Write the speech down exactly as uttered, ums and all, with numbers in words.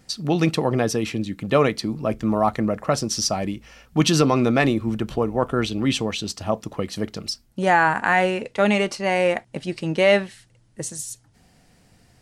we'll link to organizations you can donate to, like the Moroccan Red Crescent Society, which is among the many who've deployed workers and resources to help the quake's victims. Yeah, I donated today. If you can give, this is